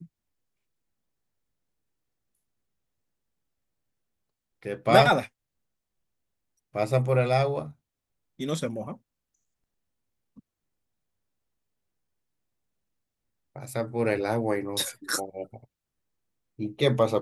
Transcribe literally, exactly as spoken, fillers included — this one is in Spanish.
¿Qué pasa? Nada. Pasa por el agua. Y no se moja. Pasa por el agua y no se moja. ¿Y qué pasa